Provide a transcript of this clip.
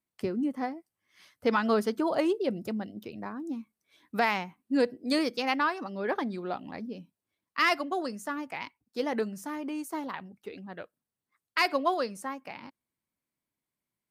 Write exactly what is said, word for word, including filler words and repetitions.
kiểu như thế. Thì mọi người sẽ chú ý giùm cho mình chuyện đó nha. Và người, như Trang đã nói với mọi người rất là nhiều lần là gì? Ai cũng có quyền sai cả, chỉ là đừng sai đi sai lại một chuyện là được. Ai cũng có quyền sai cả.